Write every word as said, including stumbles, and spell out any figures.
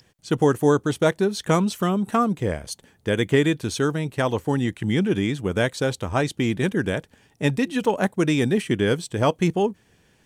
Support for Perspectives comes from Comcast, dedicated to serving California communities with access to high-speed internet and digital equity initiatives to help people